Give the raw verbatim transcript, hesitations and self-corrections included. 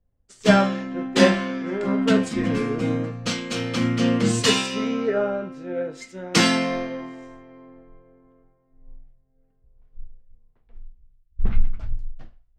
Stop to get through the two. Six feet under stars.